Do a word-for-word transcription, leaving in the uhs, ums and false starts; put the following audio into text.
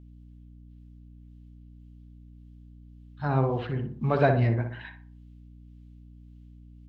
हाँ वो फिर मजा नहीं आएगा।